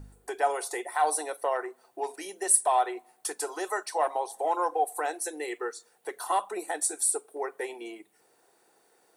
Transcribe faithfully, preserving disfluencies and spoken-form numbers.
the Delaware State Housing Authority, will lead this body to deliver to our most vulnerable friends and neighbors the comprehensive support they need